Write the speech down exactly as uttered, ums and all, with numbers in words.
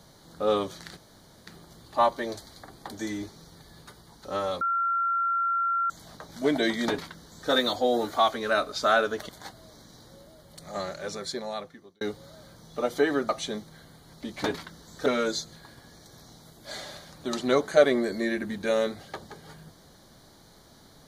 of popping the uh, window unit, cutting a hole and popping it out the side of the can, uh, as I've seen a lot of people do. But I favored the option because, because there was no cutting that needed to be done